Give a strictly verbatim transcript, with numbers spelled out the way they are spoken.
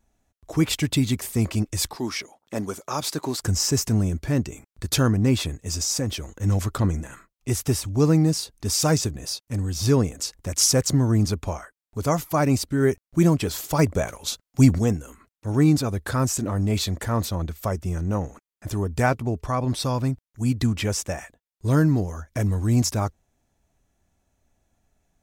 Quick strategic thinking is crucial, and with obstacles consistently impending, determination is essential in overcoming them. It's this willingness, decisiveness, and resilience that sets Marines apart. With our fighting spirit, we don't just fight battles, we win them. Marines are the constant our nation counts on to fight the unknown. And through adaptable problem solving, we do just that. Learn more at marines dot com.